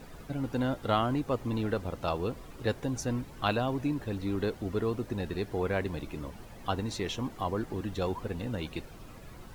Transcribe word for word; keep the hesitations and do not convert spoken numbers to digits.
ഉദാഹരണത്തിന് റാണി പത്മിനിയുടെ ഭർത്താവ് രത്തൻ സെൻ അലാവുദ്ദീൻ ഖൽജിയുടെ ഉപരോധത്തിനെതിരെ പോരാടി മരിക്കുന്നു. അതിനുശേഷം അവൾ ഒരു ജൗഹറിനെ നയിക്കുന്നു.